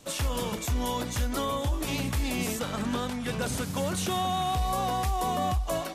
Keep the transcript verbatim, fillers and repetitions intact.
تو اوج ناامیدی سهمم یه دست گل شد